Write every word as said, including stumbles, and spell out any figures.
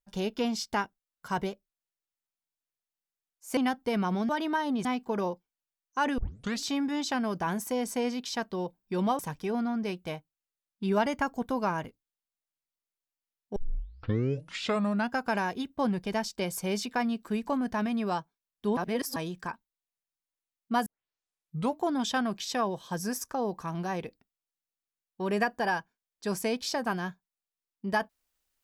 経験した壁。生になって間もない前にない頃、ある新聞社の男性政治記者と夜間酒を飲んでいて、言われたことがある。その中から一歩抜け出して政治家に食い込むためにはどう食べるかいいか。まず、どこの社の記者を外すかを考える。俺だったら女性記者だな。だ